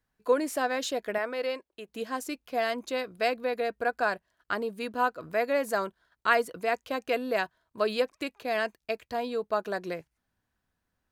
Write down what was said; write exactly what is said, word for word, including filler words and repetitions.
एकुणिसाव्या शेंकड्यामेरेन इतिहासीक खेळांचे वेगवेगळे प्रकार आनी विभाग वेगळे जावन आयज व्याख्या केल्ल्या वैयक्तीक खेळांत एकठांय येवपाक लागले.